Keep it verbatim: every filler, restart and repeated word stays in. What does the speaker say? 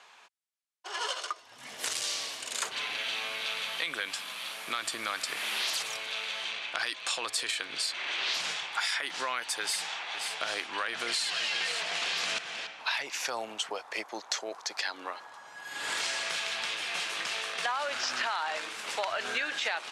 England, nineteen ninety. I hate politicians. I hate rioters. I hate ravers. I hate films where people talk to camera. Now it's time for a new chapter